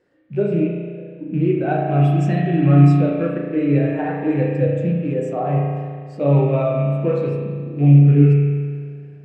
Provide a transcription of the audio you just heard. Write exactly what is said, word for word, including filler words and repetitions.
Doesn't need that much. This engine runs uh, perfectly uh, happily at uh, two P S I, so um, of course it won't produce